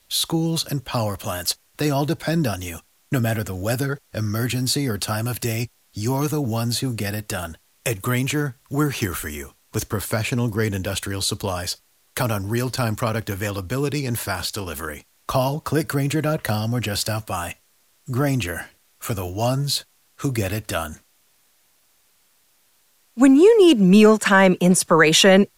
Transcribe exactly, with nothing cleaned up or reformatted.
Schools and power plants, they all depend on you. No matter the weather, emergency, or time of day, you're the ones who get it done. At Grainger, we're here for you with professional-grade industrial supplies. Count on real-time product availability and fast delivery. Call, click Grainger dot com, or just stop by. Grainger, for the ones who get it done. When you need mealtime inspiration,